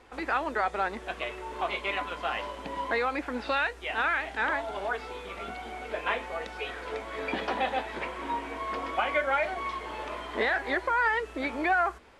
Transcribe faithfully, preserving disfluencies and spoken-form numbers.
I won't drop it on you. Okay. Okay, get it off to the side. Oh, you want me from the side? Yeah. All right, all right. Oh, the horse seat. It's a nice horse seat. Am I a good rider? Yeah, you're fine. You can go.